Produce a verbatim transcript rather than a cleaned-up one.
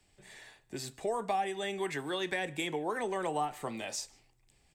This is poor body language, a really bad game, but we're going to learn a lot from this.